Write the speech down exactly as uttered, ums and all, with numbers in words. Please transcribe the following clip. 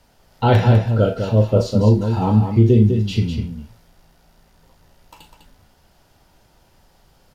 I have got half a smoked ham hidden in the chimney.